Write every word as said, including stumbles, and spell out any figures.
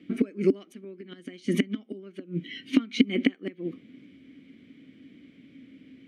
I've worked with lots of organisations and not all of them function at that level.